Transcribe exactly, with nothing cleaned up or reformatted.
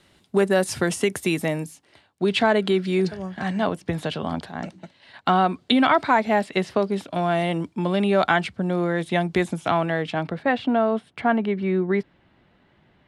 with us for six seasons. We try to give you, I know it's been such a long time. Um, you know, our podcast is focused on millennial entrepreneurs, young business owners, young professionals, trying to give you resources